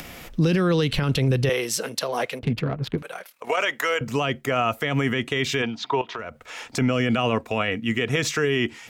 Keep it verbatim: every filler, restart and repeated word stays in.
literally counting the days until I can teach her how to scuba dive. What a good like uh, family vacation school trip to Million Dollar Point. You get history,